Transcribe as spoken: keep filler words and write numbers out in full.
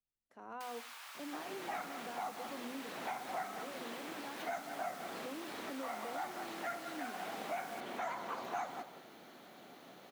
Cal, é mais uma data para domingo, é uma data de bem, é bem